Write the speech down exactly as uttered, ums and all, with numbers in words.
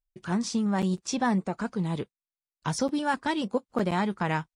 関心は一番高くなる。遊びは狩りごっこであるから、